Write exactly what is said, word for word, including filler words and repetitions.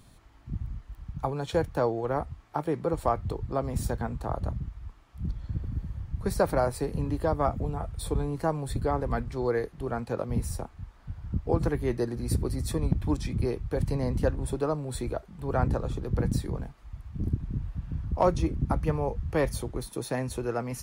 A una certa ora avrebbero fatto la messa cantata. Questa frase indicava una solennità musicale maggiore durante la messa, oltre che delle disposizioni liturgiche pertinenti all'uso della musica durante la celebrazione. Oggi abbiamo perso questo senso della messa